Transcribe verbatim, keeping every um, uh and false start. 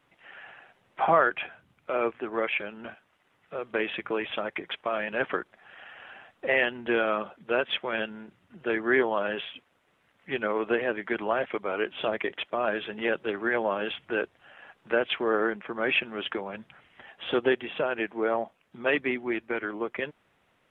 part of the Russian, uh, basically, psychic spying effort. And uh, that's when they realized, you know, they had a good laugh about it, psychic spies, and yet they realized that that's where our information was going. So they decided, well, maybe we'd better look in